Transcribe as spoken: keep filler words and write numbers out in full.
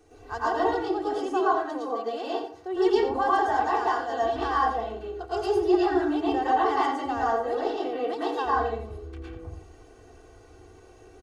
अगर हम इनको इसी वक्त में छोड़ देंगे तो ये बहुत ज्यादा डार्क कलर में आ जाएंगे, तो इसलिए हम इन्हें गरम पैन से निकालते हुए ये प्लेट में निकालेंगे।